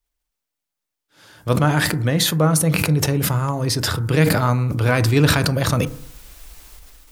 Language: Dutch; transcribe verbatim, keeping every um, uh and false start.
Wat mij eigenlijk het meest verbaast, denk ik, in dit hele verhaal is het gebrek aan bereidwilligheid om echt aan